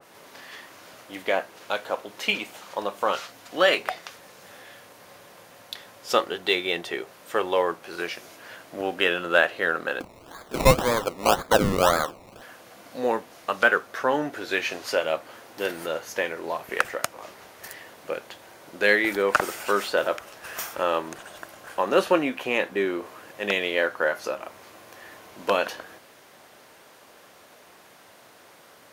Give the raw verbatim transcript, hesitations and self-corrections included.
You've got a couple teeth on the front leg. Something to dig into for lowered position. We'll get into that here in a minute. The Buckeye has a much better, uh, more a better prone position setup than the standard Lafayette tripod. But there you go for the first setup. Um, on this one you can't do an anti-aircraft setup, but